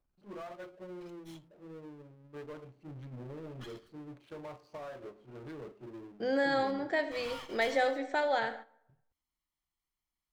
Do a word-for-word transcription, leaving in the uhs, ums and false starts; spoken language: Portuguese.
misturada com um negócio de fim de mundo, assim, que chama Cyber. Você já viu aquele Não, filme? nunca vi, mas já ouvi falar.